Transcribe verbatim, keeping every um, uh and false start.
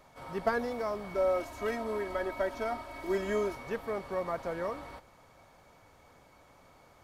Depending on the string we will manufacture, we'll use different raw material.